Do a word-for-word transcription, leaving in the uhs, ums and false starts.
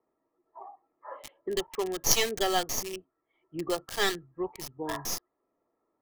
In the Promethean galaxy, Yuga Khan broke his bonds.